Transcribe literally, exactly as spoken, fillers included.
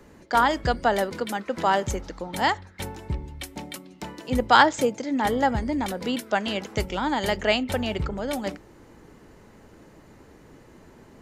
கால் cup அளவுக்கு மட்டும் பால் சேர்த்துக்கோங்க. இந்த பால் சேர்த்துட்டு நல்லா வந்து நம்ம பீட் பண்ணி எடுத்துக்கலாம். நல்லா கிரைண்ட் பண்ணி எடுக்கும்போது உங்களுக்கு